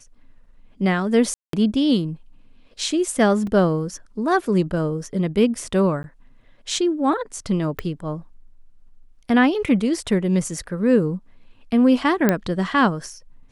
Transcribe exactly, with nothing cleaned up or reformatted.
Now there's Sadie Dean. She sells bows, lovely bows, in a big store. She wants to know people. And I introduced her to Missus Carew, and we had her up to the house.